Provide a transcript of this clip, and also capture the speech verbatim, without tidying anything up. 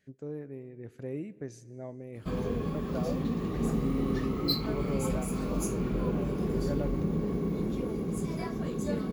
De, de, de Freddy, pues no me dejó impactado. Sí, corroborando, corroborando, creo que la